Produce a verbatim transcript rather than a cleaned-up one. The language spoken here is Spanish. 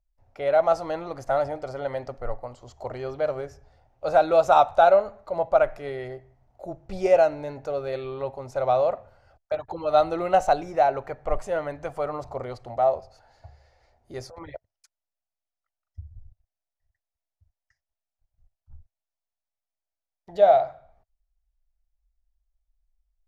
que era más o menos lo que estaban haciendo Tercer Elemento, pero con sus corridos verdes. O sea, los adaptaron como para que cupieran dentro de lo conservador, pero como dándole una salida a lo que próximamente fueron los corridos tumbados. Y eso me... Ya,